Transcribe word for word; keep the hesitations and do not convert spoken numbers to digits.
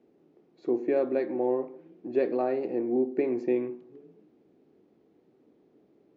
Sophia Blackmore Jack Lai and Wu Peng Seng